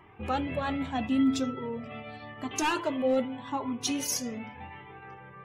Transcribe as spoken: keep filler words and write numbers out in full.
Ban wan hadin jum u. Kata kamon ha u Jisu.